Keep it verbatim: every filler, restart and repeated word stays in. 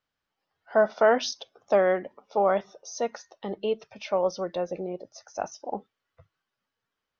Her first, third, fourth, sixth, and eighth patrols were designated successful.